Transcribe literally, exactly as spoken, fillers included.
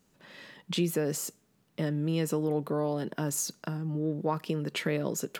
Jesus and me as a little girl and us um, walking the trails at